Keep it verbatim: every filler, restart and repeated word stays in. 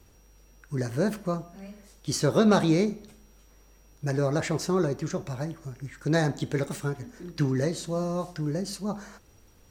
ou la veuve, quoi, oui. qui se remariait. Mais alors la chanson, elle est toujours pareille, quoi. Je connais un petit peu le refrain. Tous les soirs, tous les soirs.